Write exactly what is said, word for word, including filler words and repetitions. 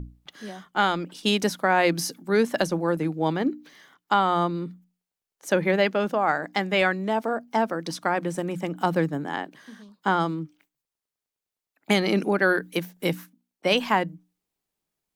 Yeah. Um, he describes Ruth as a worthy woman. Um, so here they both are, and they are never, ever described as anything other than that. Mm-hmm. Um, and in order, if if they had